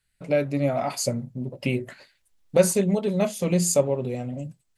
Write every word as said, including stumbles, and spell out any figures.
هتلاقي الدنيا احسن بكتير. بس الموديل نفسه لسه برضه يعني